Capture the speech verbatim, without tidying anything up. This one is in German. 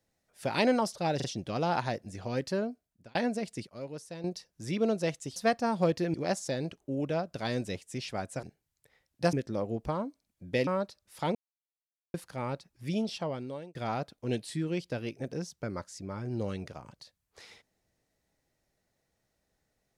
Für einen australischen Dollar erhalten Sie heute dreiundsechzig Eurocent, siebenundsechzig Wetter heute im U S-Cent oder dreiundsechzig Schweizer. Das Mitteleuropa, Berlin, Frankfurt elf Grad, Wien Schauer neun Grad und in Zürich, da regnet es bei maximal neun Grad.